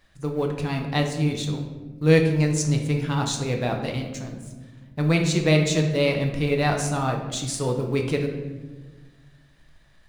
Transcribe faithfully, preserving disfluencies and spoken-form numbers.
The wood came as usual, lurking and sniffing harshly about the entrance, and when she ventured there and peered outside, she saw the wicked